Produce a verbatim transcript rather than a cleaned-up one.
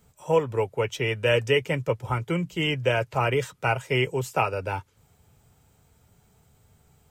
هولبروک و چې د ډیکن په پوهنتون کې د تاریخ برخې استاد ده.